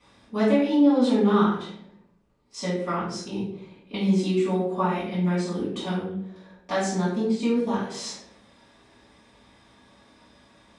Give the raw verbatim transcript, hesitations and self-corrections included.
"Whether he knows or not," said Vronsky, in his usual quiet and resolute tone, "that's nothing to do with us."